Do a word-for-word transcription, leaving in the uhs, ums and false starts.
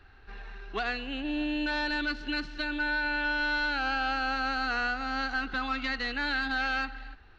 وأنا لمسنا السماء فوجدناها